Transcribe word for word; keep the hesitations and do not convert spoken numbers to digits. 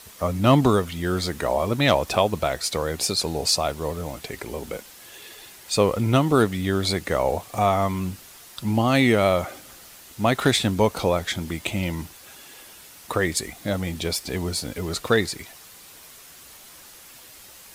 a number of years ago, let me I'll tell the backstory. It's just a little side road. I want to take a little bit. So a number of years ago, um, my uh, my Christian book collection became crazy. I mean, just it was it was crazy.